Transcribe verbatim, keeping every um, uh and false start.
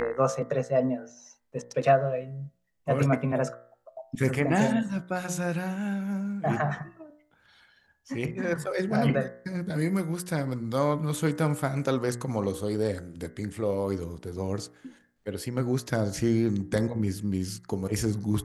doce, trece años despechado y ya te imaginarás. De que nada pasará. Sí, eso es bueno. A mí me gusta. No, no soy tan fan tal vez como lo soy de, de Pink Floyd o The Doors, pero sí me gusta. Sí tengo mis, mis, como dices, gustos.